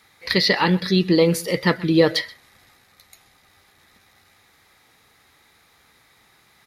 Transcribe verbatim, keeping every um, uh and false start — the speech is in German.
elektrische Antrieb längst etabliert.